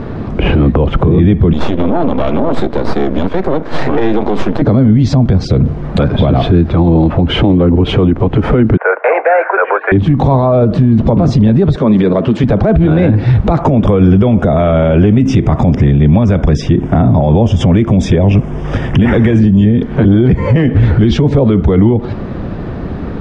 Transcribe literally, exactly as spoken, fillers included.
C'est n'importe quoi. Et les policiers, non, non, non, bah non, c'est assez bien fait quand même. Et ils ont consulté quand même huit cents personnes. Bah, voilà. C'était en, en fonction de la grosseur du portefeuille, peut-être. Eh ben, écoute, et tu ne croiras, tu ne crois pas si bien dire, parce qu'on y viendra tout de suite après. Ouais. Mais par contre, donc, euh, les métiers, par contre, les, les moins appréciés, hein, en revanche, ce sont les concierges, les magasiniers, les, les chauffeurs de poids lourds.